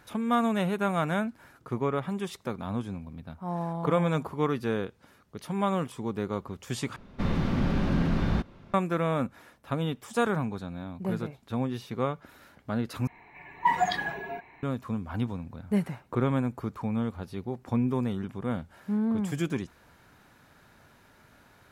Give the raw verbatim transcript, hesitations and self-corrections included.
천만 원에 해당하는 그거를 한 주씩 딱 나눠주는 겁니다. 어. 그러면은 그거를 이제 그 천만 원을 주고 내가 그 주식 사람들은 당연히 투자를 한 거잖아요. 네네. 그래서 정은지 씨가 만약에 장 돈을 많이 버는 거야. 네네. 그러면은 그 돈을 가지고 번 돈의 일부를 음. 그 주주들이